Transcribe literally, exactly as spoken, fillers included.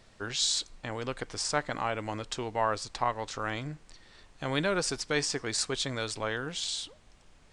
and we look at the second item on the toolbar as the toggle terrain, and we notice it's basically switching those layers.